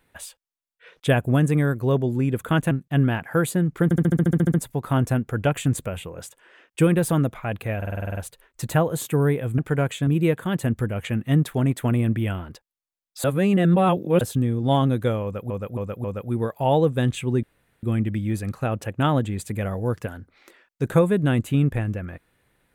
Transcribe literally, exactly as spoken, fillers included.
Jack Wenzinger, Global Lead of Content, and Matt Herson, Principal Content Production Specialist, joined us on the podcast to tell a story of production, media content production in twenty twenty and beyond. Savine and Matt knew long ago that, that, that, that we were all eventually going to be using cloud technologies to get our work done. The COVID nineteen pandemic